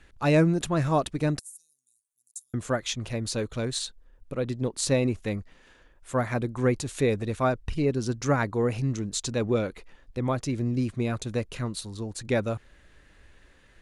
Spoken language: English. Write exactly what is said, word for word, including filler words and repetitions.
I own that my heart began to fail me when the time for action came so close, but I did not say anything, for I had a greater fear that if I appeared as a drag or a hindrance to their work, they might even leave me out of their counsels altogether.